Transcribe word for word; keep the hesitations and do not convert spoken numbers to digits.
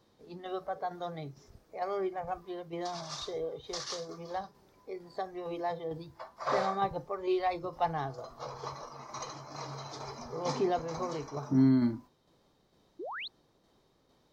Il ne veut pas t'en donner. Et alors il a rempli le bidon chez, chez celui-là. Et descendu au village et a dit, c'est maman que porterai il copanado. Donc il avait volé quoi. Mm.